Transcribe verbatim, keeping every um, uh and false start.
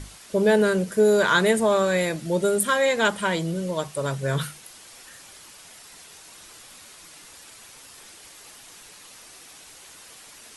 보면은 그 안에서의 모든 사회가 다 있는 것 같더라고요.